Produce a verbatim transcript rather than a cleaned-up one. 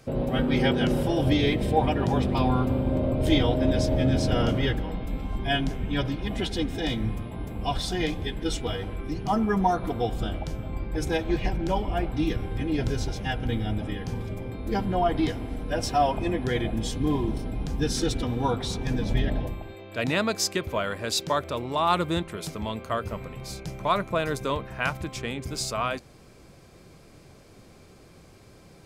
Right, we have that full V eight, four hundred horsepower feel in this in this uh, vehicle. And you know, the interesting thing, I'll say it this way, the unremarkable thing is that you have no idea any of this is happening on the vehicle. You have no idea. That's how integrated and smooth this system works in this vehicle. Dynamic Skipfire has sparked a lot of interest among car companies. Product planners don't have to change the size